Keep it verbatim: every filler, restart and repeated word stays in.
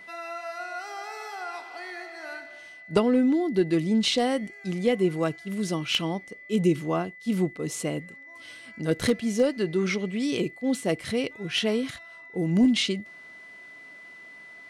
Dans le monde de l'Inchad, il y a des voix qui vous enchantent et des voix qui vous possèdent. Notre épisode d'aujourd'hui est consacré au cheikh, au Mounchid,